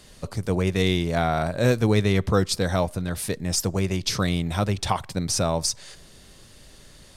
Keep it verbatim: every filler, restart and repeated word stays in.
the way they uh, the way they approach their health and their fitness, the way they train, how they talk to themselves.